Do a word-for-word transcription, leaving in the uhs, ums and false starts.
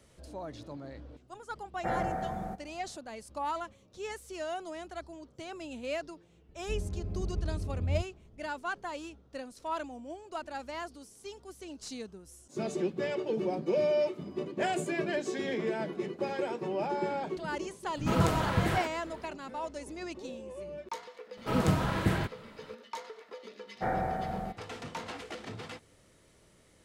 Forte também. Vamos acompanhar então um trecho da escola que esse ano entra com o tema enredo Eis que tudo transformei, Gravataí transforma o mundo através dos cinco sentidos. Mas que o tempo guardou essa energia que para no ar. Clarissa Lima para a T V E no Carnaval dois mil e quinze.